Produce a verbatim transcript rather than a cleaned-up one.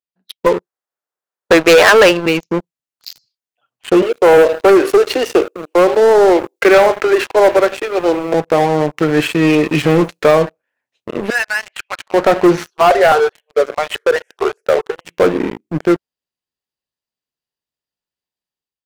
Tipo, foi bem além mesmo. Show de bola. Oi, Letícia, vamos criar uma playlist colaborativa, vamos montar uma playlist junto e tal. E ver, né? A gente pode colocar coisas variadas, mais diferentes coisas e tal, que a gente pode